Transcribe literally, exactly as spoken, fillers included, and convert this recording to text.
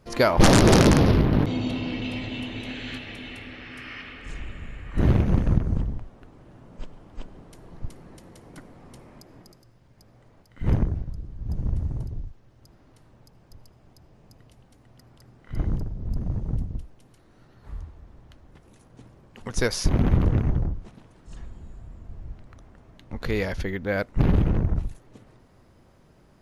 Let's go. What's this? Okay, yeah, I figured that.